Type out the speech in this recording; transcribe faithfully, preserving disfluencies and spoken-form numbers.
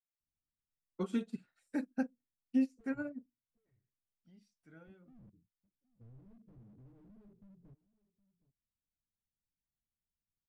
Oxente, que estranho, que estranho.